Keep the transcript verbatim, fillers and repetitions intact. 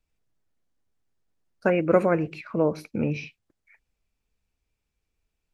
طيب برافو عليكي، خلاص ماشي.